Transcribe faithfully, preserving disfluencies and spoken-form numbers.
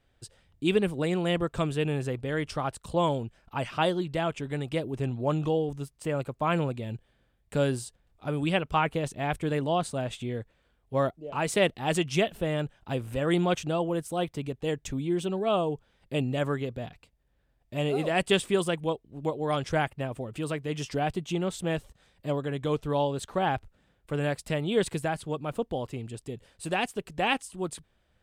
Even if Lane Lambert comes in and is a Barry Trotz clone, I highly doubt you're going to get within one goal of the Stanley Cup final again. Because, I mean, we had a podcast after they lost last year where yeah. I said, as a Jet fan, I very much know what it's like to get there two years in a row and never get back. And oh. it, that just feels like what what we're on track now for. It feels like they just drafted Geno Smith, and we're going to go through all this crap for the next ten years because that's what my football team just did. So that's the that's what's